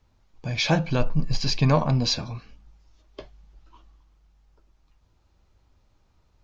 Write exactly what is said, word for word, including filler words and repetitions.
Bei Schallplatten ist es genau andersherum.